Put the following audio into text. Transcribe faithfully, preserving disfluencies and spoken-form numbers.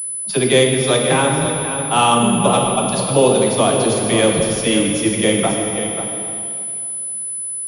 to the game as I can, um, but I'm, I'm just more than excited just to be able to see see the game back.